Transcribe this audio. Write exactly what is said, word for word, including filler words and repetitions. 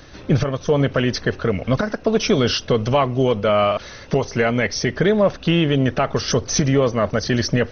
информационной политикой в Крыму. Но как так получилось, что два года после аннексии Крыма в Киеве не так уж серьезно относились не